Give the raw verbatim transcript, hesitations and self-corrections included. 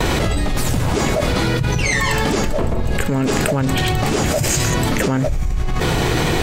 Come on, come on. Come on.